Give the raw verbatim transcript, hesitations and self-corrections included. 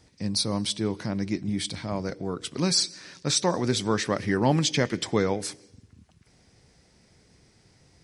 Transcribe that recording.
And so I'm still kind of getting used to how that works. But let's let's start with this verse right here. Romans chapter twelve.